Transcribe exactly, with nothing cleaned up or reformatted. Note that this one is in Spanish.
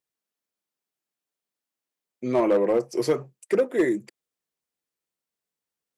No, la verdad, o sea, creo que